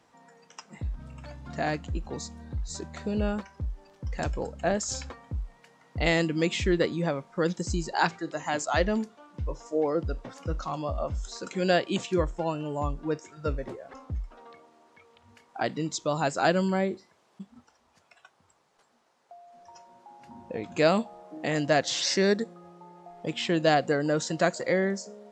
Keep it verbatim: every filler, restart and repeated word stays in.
tag equals Sukuna, capital S, and make sure that you have a parentheses after the has item before the, the comma of Sukuna if you are following along with the video. I didn't spell has item right. There you go. And that should make sure that there are no syntax errors.